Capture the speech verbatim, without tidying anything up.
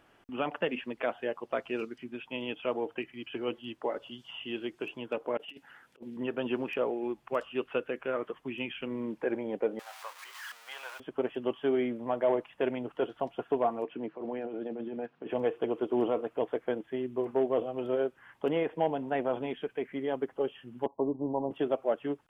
zamknęliśmy kasy jako takie, żeby fizycznie nie trzeba było w tej chwili przychodzić i płacić. Jeżeli ktoś nie zapłaci, to nie będzie musiał płacić odsetek, ale to w późniejszym terminie pewnie nastąpi. Wiele rzeczy, które się doczyły i wymagały jakichś terminów, też są przesuwane, o czym informujemy, że nie będziemy wyciągać z tego tytułu żadnych konsekwencji, bo, bo uważamy, że to nie jest moment najważniejszy w tej chwili, aby ktoś w odpowiednim momencie zapłacił.